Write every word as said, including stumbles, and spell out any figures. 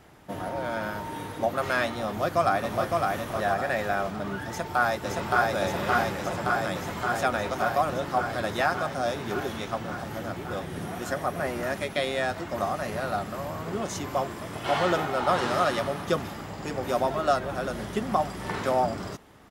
Khoảng một năm nay nhưng mà mới có lại đây mới có lại đây và cái này là mình phải xách tay từ xách tay về xách tay từ xách tay này sau này có thể có nữa không hay là giá có thể giữ được gì không không thể nào biết được. Thì sản phẩm này cây cây túi cầu đỏ này là nó rất là xuyên bông, bông nó lưng là nó thì nó là dạng bông chum, khi một giờ bông nó lên có thể lên chín bông tròn.